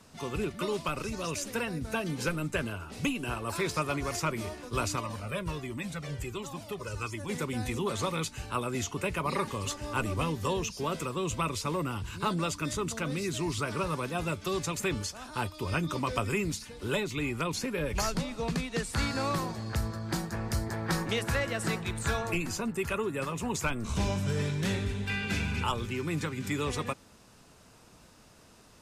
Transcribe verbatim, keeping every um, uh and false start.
Cocodril Club arriba als trenta anys en antena. Vine a la festa d'aniversari. La celebrarem el diumenge vint-i-dos d'octubre de divuit a vint-i-dues hores a la discoteca Barrocos, Aribau dos quatre dos Barcelona, amb les cançons que més us agrada ballar de tots els temps. Actuaran com a padrins Leslie del Cirex. Maldigo mi destino, mi estrella se eclipsó. I Santi Carulla dels Mustang. El diumenge vint-i-dos a